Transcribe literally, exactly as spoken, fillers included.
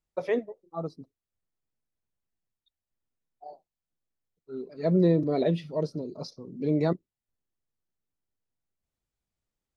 دافعين على ارسنال. يا ابني ما لعبش في ارسنال اصلا بلينجهام.